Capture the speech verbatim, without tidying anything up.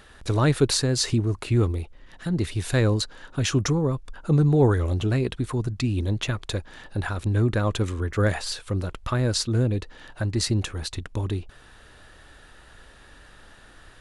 The Lyford says he will cure me, and if he fails, I shall draw up a memorial and lay it before the dean and chapter, and have no doubt of redress from that pious, learned, and disinterested body.